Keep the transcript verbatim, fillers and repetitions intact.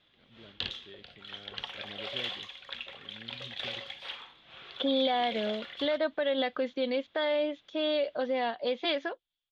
Blanquete, ¿qué más? Armando Gallo. Claro, claro, pero la cuestión esta es que, o sea, es eso.